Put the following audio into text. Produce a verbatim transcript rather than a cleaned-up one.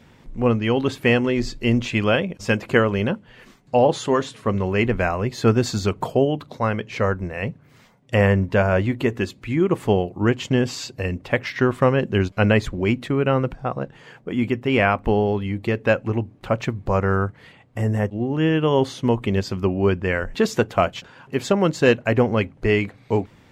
One of the oldest families in Chile, Santa Carolina, all sourced from the Leyte Valley. So this is a cold climate Chardonnay. And uh, you get this beautiful richness and texture from it. There's a nice weight to it on the palate. But you get the apple, you get that little touch of butter, and that little smokiness of the wood there. Just a touch. If someone said, I don't like big oak